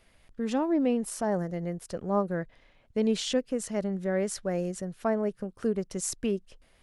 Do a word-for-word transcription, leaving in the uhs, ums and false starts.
Brujon remained silent an instant longer. Then he shook his head in various ways and finally concluded to speak.